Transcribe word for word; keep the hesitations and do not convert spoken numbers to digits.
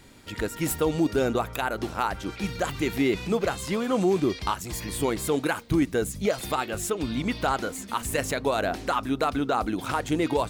Dicas que estão mudando a cara do rádio e da T V no Brasil e no mundo. As inscrições são gratuitas e as vagas são limitadas. Acesse agora w w w ponto rádio negócios